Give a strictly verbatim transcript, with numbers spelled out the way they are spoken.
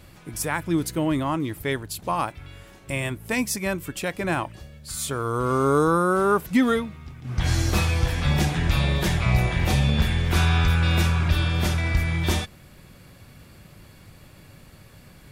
exactly what's going on in your favorite spot. And thanks again for checking out Surf Guru.